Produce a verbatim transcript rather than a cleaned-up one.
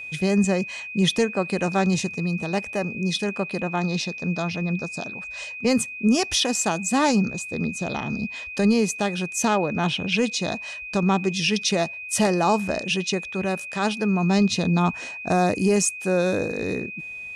więcej niż tylko kierowanie się tym intelektem, niż tylko kierowanie się tym dążeniem do celów. Więc nie przesadzajmy z tymi celami. To nie jest tak, że całe nasze życie to ma być życie celowe, życie, które w każdym momencie no, jest